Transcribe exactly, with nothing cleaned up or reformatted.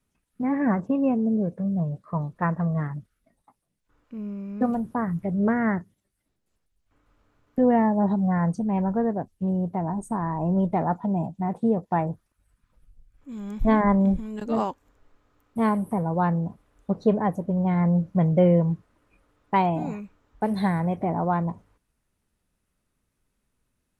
เนื้อหาที่เรียนมันอยู่ตรงไหนของการทำงานอืคือมันมต่างกันมากคือเวลาเราทำงานใช่ไหมมันก็จะแบบมีแต่ละสายมีแต่ละแผนกหน้าที่ออกไปอืมฮึงานอืมฮึนึกออกงานแต่ละวันอะโอเคมันอาจจะเป็นงานเหมือนเดิมแต่อืมปัญหาในแต่ละวันอะ